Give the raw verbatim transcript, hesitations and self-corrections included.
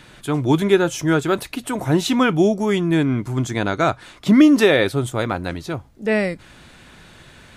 좀 모든 게 다 중요하지만 특히 좀 관심을 모으고 있는 부분 중에 하나가 김민재 선수와의 만남이죠. 네.